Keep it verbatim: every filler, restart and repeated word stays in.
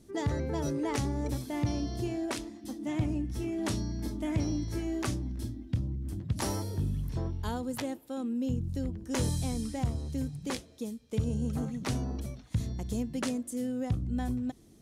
Love, love, love, I thank you, I thank you, I thank you. Always there for me through good and bad, through thick and thin. I can't begin to wrap my mind